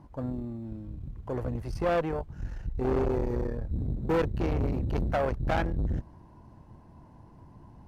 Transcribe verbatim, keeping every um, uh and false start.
con, con los beneficiarios, eh, ver qué, qué estado están.